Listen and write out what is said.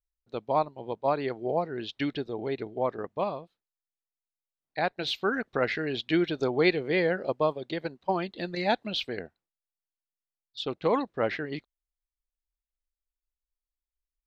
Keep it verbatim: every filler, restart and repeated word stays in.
the bottom of a body of water is due to the weight of water above, atmospheric pressure is due to the weight of air above a given point in the atmosphere. So total pressure equals